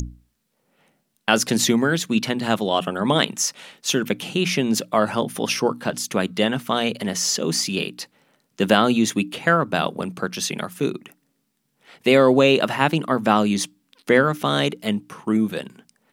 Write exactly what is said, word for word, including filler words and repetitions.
As consumers, we tend to have a lot on our minds. Certifications are helpful shortcuts to identify and associate the values we care about when purchasing our food. They are a way of having our values verified and proven.